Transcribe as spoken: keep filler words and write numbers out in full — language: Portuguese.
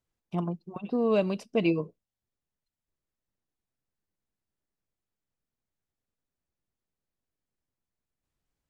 É muito, muito, é muito superior.